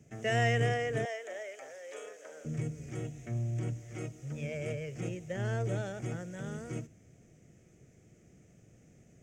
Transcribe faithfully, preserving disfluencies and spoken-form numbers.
Не видала она